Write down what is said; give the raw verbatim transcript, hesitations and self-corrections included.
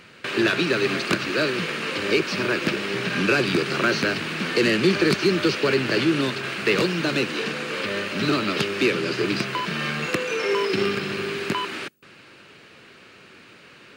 La vida de nuestra ciudad, hecha radio. Radio Tarrasa, en el mil trescientos cuarenta y uno de onda media. No nos pierdas de vista.